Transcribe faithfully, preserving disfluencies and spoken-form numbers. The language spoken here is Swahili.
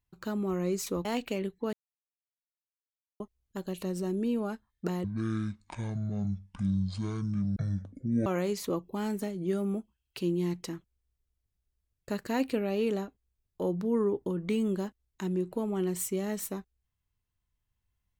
makamu wa rais wa yake alikuwa akatazamiwa baadaye kama mpinzani mkuu wa rais wa kwanza Jomo Kenyatta. Kaka yake Raila, Oburu Odinga, amekuwa mwanasiasa